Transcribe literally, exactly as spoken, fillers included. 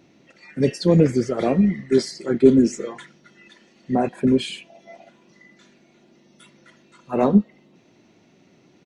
Next one is this Aram. This again is a matte finish Aram.